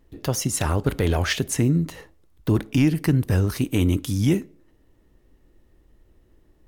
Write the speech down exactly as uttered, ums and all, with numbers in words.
dass sie selber belastet sind durch irgendwelche Energien,